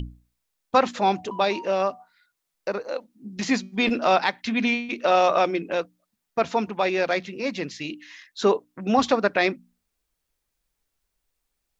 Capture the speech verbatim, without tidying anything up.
performed by uh, uh, this has been uh, actively uh, I mean uh, performed by a writing agency. So most of the time